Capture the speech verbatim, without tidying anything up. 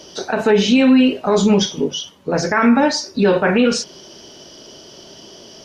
Afegiu-hi els musclos, les gambes i el pernil.